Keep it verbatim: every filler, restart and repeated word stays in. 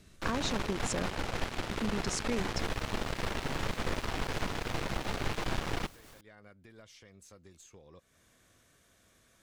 I shall think so. You can be discreet. Italiana della scienza del suolo.